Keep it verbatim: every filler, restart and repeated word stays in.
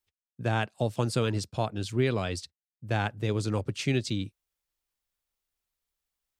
that Alfonso and his partners realized that there was an opportunity